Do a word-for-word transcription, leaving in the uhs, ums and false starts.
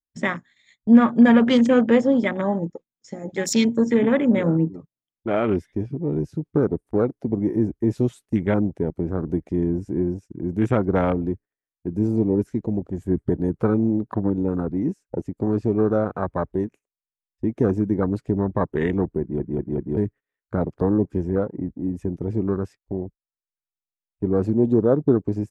O sea, no, no lo pienso dos veces y ya me vomito. O sea, yo siento ese olor y me vomito. Claro, es que eso es súper fuerte porque es, es hostigante a pesar de que es, es, es desagradable. Es de esos olores que como que se penetran como en la nariz, así como ese olor a, a papel, sí, que a veces digamos queman papel o periódico, cartón, lo que sea, y, y se entra ese olor así como que lo hace uno llorar, pero pues es